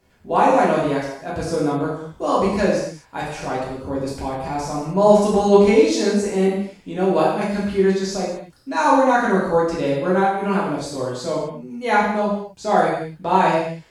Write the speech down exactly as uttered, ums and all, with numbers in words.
Why do I know the ex- episode number? Well, because I've tried to record this podcast on multiple occasions, and you know what? My computer's just like, no, we're not going to record today. We're not. We don't have enough storage. So yeah, no, sorry, bye.